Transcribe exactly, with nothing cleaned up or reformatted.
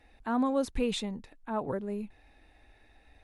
Alma was patient, outwardly.